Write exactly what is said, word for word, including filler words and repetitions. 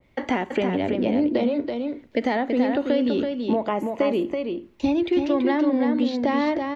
تفریح می‌رویم، یعنی داریم داریم به طرف میگیم تو خیلی مقصری، یعنی توی جمله‌مون بیشتر